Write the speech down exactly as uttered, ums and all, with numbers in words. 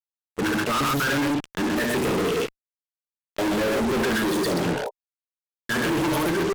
in a transparent and ethical way, and their competence system.